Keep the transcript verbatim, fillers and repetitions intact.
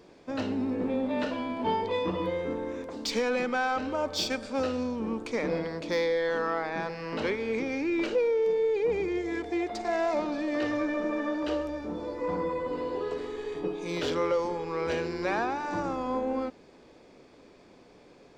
Tell him how much a fool can care, and if he tells you he's lonely now.